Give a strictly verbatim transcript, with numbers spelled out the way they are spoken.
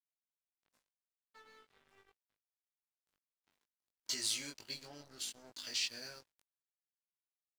Tes yeux brillants me sont très chers.